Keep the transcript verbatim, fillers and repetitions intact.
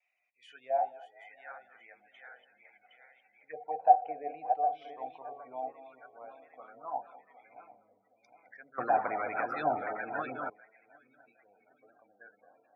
Eso ya, eso ya vendría mucho. Y después está qué delitos son corrupción, cuáles no. Por ejemplo, la prevaricación, ¿no?